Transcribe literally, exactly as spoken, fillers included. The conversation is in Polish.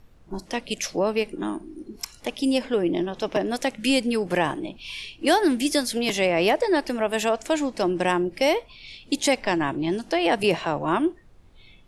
No taki człowiek, no taki niechlujny, no to powiem, no tak biednie ubrany. I on, widząc mnie, że ja jadę na tym rowerze, otworzył tą bramkę i czeka na mnie. No to ja wjechałam